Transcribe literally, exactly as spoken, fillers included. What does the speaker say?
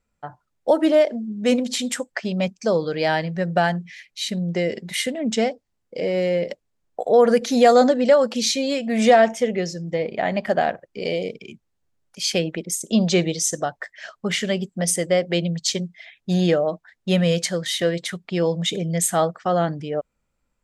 O bile benim için çok kıymetli olur yani ben ben şimdi düşününce e, oradaki yalanı bile o kişiyi yüceltir gözümde. Yani ne kadar e, şey birisi, ince birisi bak. Hoşuna gitmese de benim için yiyor, yemeye çalışıyor ve çok iyi olmuş, eline sağlık falan diyor.